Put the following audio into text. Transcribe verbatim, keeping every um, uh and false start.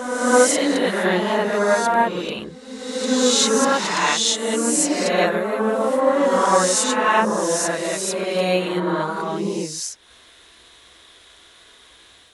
Cinder and Heather were arguing. She was not passionate when seen together. They would have afforded an artist to admirable subjects for gay and melancholy muse.